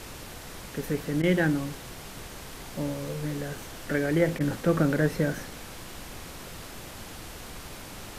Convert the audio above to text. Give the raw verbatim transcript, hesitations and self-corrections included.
que se generan o, o de las regalías que nos tocan gracias